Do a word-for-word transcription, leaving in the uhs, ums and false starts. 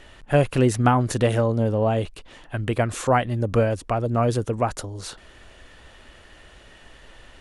Hercules mounted a hill near the lake and began frightening the birds by the noise of the rattles.